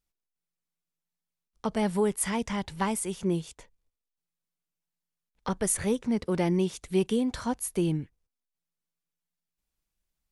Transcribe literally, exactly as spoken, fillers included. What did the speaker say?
Ob er wohl Zeit hat, weiß ich nicht. Ob es regnet oder nicht, wir gehen trotzdem.